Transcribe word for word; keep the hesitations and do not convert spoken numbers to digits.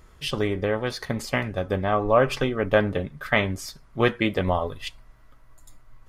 Initially there was concern that the now largely redundant cranes would be demolished.